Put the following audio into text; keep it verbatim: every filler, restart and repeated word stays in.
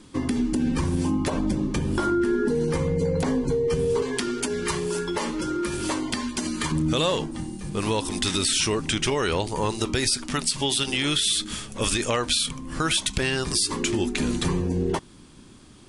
Hello, and welcome to this short tutorial on the basic principles and use of the A R P's Hurst Bands Toolkit.